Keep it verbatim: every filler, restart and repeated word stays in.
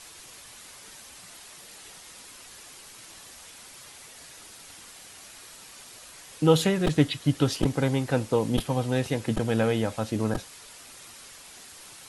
No sé, desde chiquito siempre me encantó. Mis papás me decían que yo me la veía fácil una vez.